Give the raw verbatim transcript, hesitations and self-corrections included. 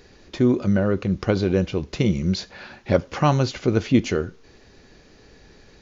Two American presidential teams have promised for the future